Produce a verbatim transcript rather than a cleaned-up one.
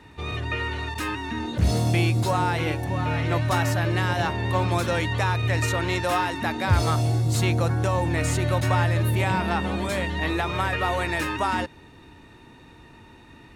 Be quiet, no pasa nada, cómodo y táctil, sonido alta cama. Sigo Downes, sigo Balenciaga, en la Malva o en el Pal.